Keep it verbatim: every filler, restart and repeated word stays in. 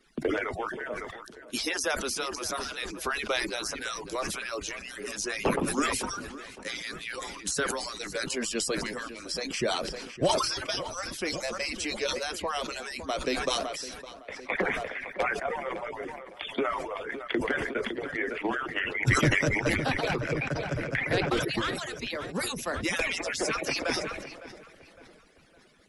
His episode was on, and for anybody that doesn't know, Glenn Fidel Junior is a roofer, and you own several other ventures, just like we heard in the Zinc Shop. What was it about roofing that made you go, that's where I'm going to make my big bucks? I don't know if I would so uh, convinced that's going to be a career. Like, I'm going to be a roofer. Yeah, I mean, there's something about